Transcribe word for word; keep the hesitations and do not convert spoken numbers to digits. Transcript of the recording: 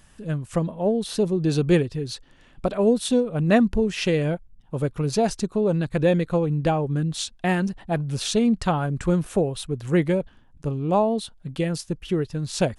um, from all civil disabilities, but also an ample share of ecclesiastical and academical endowments, and at the same time to enforce with rigor the laws against the Puritan sect.